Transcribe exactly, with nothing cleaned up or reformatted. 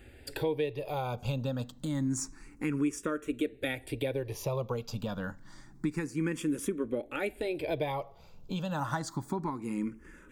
COVID uh, pandemic ends and we start to get back together to celebrate together. Because you mentioned the Super Bowl. I think about even at a high school football game,